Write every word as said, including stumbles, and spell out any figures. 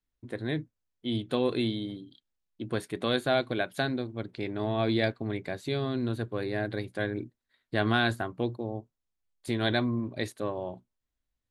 internet y todo y, y pues que todo estaba colapsando porque no había comunicación, no se podía registrar el- llamadas tampoco, si no eran esto